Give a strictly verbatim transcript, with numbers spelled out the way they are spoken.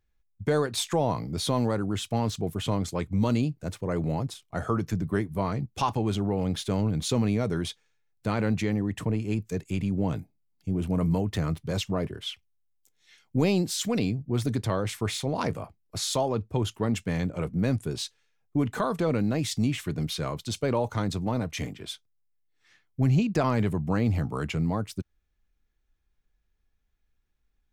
Barrett Strong, the songwriter responsible for songs like Money, That's What I Want, I Heard It Through the Grapevine, Papa Was a Rolling Stone, and so many others, died on January twenty-eighth at eighty-one. He was one of Motown's best writers. Wayne Swinney was the guitarist for Saliva, a solid post-grunge band out of Memphis who had carved out a nice niche for themselves despite all kinds of lineup changes. When he died of a brain hemorrhage on March the